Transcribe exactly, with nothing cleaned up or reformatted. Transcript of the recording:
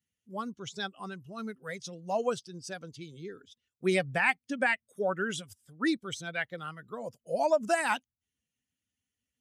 one percent unemployment rates, the lowest in seventeen years. We have back-to-back quarters of three percent economic growth. All of that